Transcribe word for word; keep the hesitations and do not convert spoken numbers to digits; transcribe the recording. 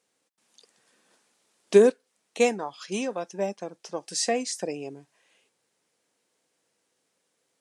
Der kin noch hiel wat wetter troch de see streame.